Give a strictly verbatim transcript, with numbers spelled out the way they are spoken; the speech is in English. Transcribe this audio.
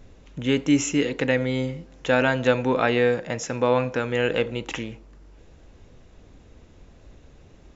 J T C Academy, Jalan Jambu Ayer and Sembawang Terminal Avenue three